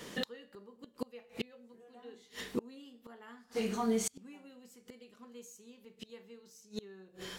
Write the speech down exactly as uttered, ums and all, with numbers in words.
de trucs, beaucoup de couvertures, beaucoup de... Oui, voilà. C'était les grandes lessives. Oui, oui, oui, c'était les grandes lessives. Et puis il y avait aussi euh,